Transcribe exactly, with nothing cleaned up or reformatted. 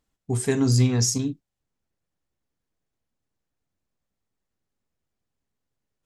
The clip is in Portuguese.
o fenozinho assim.